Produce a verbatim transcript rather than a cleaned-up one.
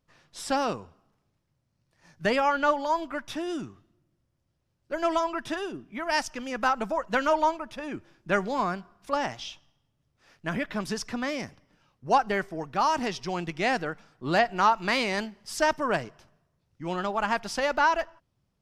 So, they are no longer two. They're no longer two. You're asking me about divorce. They're no longer two. They're one flesh. Now here comes His command. What therefore God has joined together, let not man separate. You want to know what I have to say about it?